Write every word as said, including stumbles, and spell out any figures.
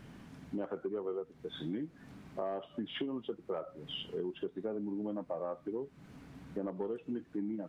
μια αφετηρία βέβαια τη χθεσινή, στη σύνολο της επικράτειας. Ε, ουσιαστικά δημιουργούμε ένα παράθυρο για να μπορέσουν οι κτηνίατροι